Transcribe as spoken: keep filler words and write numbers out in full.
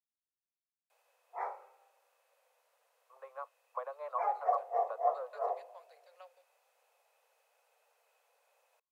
Ninh Năm, mày đang nghe nói về sản phẩm của Trần bao giờ chưa? Biết Hoàng Thành Thăng Long không?